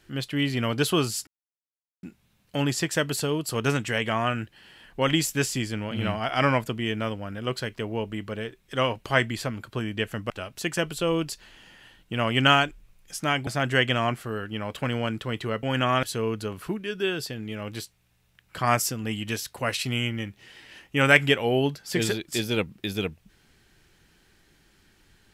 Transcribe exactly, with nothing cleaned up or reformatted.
mysteries. You know, this was only six episodes, so it doesn't drag on. Well, at least this season, well, you mm. know, I, I don't know if there'll be another one. It looks like there will be, but it, it'll probably be something completely different. But uh, six episodes, you know, you're not, it's not, it's not dragging on for, you know, twenty-one, twenty-two going on episodes of who did this, and, you know, just constantly you're just questioning, and, you know, that can get old. Six, is, it, is it a, is it a,